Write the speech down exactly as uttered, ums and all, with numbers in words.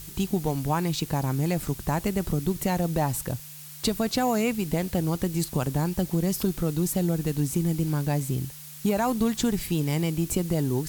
tii cu bomboane și caramele fructate de producție arăbească, ce făcea o evidentă notă discordantă cu restul produselor de duzină din magazin. Erau dulciuri fine, în ediție de lux,